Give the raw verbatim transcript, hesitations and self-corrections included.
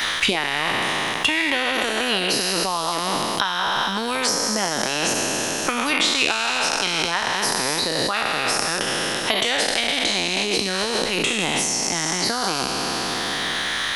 piano. Turn up the bass volume of Moore's melodies, from which the R's and blasters of Wipers had just entertained his noble patroness and Tony.